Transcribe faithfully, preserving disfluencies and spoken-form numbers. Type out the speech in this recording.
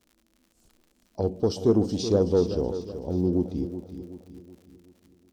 El pòster oficial del joc, el logotip.